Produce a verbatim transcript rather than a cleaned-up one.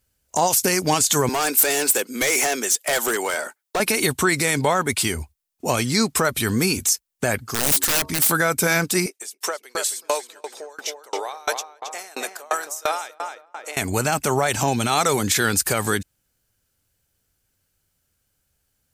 Allstate wants to remind fans that mayhem is everywhere, like at your pregame barbecue. While you prep your meats, that grease trap you forgot to empty is prepping to smoke your porch, garage, and the car inside. And without the right home and auto insurance coverage,